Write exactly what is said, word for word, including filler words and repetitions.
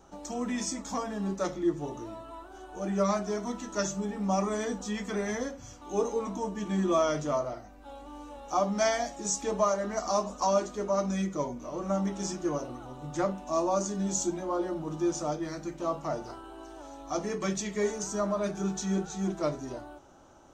थोड़ी सी खाने में तकलीफ हो गई। और यहाँ देखो कि कश्मीरी मर रहे, चीख रहे और उनको भी नहीं लाया जा रहा है। अब मैं इसके बारे में अब आज के बाद नहीं कहूंगा और ना मैं किसी के बारे में कहूंगा। जब आवाज ही नहीं सुनने वाले मुर्दे सारे हैं तो क्या फायदा। अब ये बची गई, इससे हमारा दिल चीर चीर कर दिया।